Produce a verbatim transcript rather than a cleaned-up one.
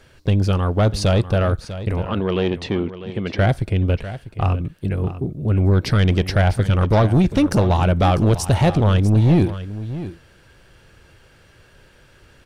things on our website that are, you know, unrelated to human trafficking, but, um, you know, when we're trying to get traffic on our blog, we think a lot about what's the headline we use.